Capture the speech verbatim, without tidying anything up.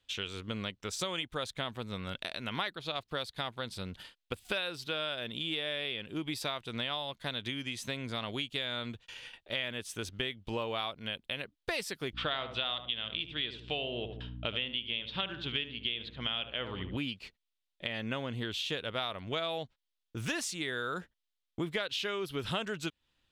There's been like the Sony press conference and the and the Microsoft press conference and Bethesda and E A and Ubisoft, and they all kind of do these things on a weekend, and it's this big blowout, and it and it basically crowds out. You know, E three is full of indie games. Hundreds of indie games come out every week, and no one hears shit about them. Well, this year we've got shows with hundreds of